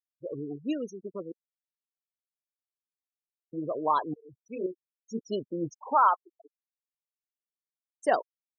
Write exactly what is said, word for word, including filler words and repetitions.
Huge is because we use a lot more juice to keep these crops. So